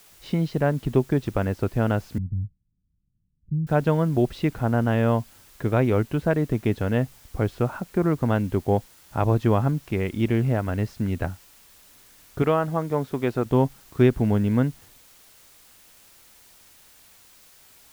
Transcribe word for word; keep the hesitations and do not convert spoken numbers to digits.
신실한 기독교 집안에서 태어났습니다. 가정은 몹시 가난하여 그가 열두 살이 되기 전에 벌써 학교를 그만두고 아버지와 함께 일을 해야만 했습니다. 그러한 환경 속에서도 그의 부모님은